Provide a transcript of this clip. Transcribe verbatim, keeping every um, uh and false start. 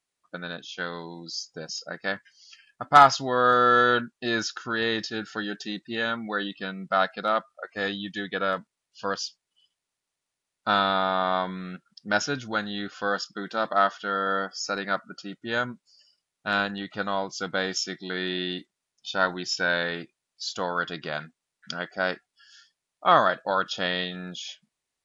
and then it shows this, okay? A password is created for your T P M where you can back it up, okay? You do get a first um, message when you first boot up after setting up the T P M, and you can also basically, shall we say, store it again, okay? All right, or change